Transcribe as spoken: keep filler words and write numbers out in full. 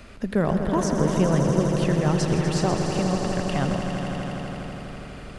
The girl, possibly feeling a little curiosity herself, came up with her candle.